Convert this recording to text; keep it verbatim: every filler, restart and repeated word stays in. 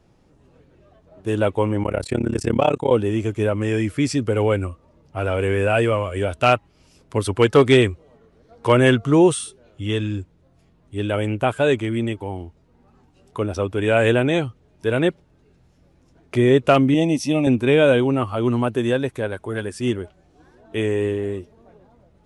de la conmemoración del desembarco. Le dije que era medio difícil, pero bueno, a la brevedad iba, iba a estar. Por supuesto que con el plus y, el, y la ventaja de que vine con, con las autoridades de la, NEP, de la NEP, que también hicieron entrega de algunos, algunos materiales que a la escuela le sirven. Eh,